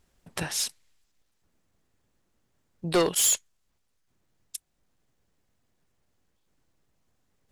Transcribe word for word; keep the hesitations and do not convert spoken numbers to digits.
Estas. Dos.